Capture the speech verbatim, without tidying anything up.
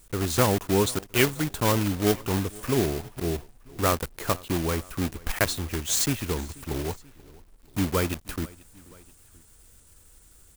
The result was that every time you walked on the floor, or rather cut your way through the passengers seated on the floor, you waited through